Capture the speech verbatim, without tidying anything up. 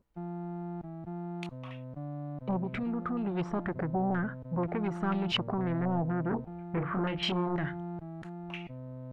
Obutundutundu bisatu ku buna bw'okubisaamu kikumi mu bubiri bifuna kyenda.